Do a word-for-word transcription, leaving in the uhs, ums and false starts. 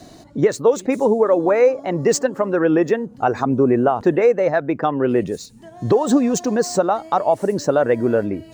Yes, those people who were away and distant from the religion, alhamdulillah, today they have become religious. Those who used to miss salah are offering salah regularly.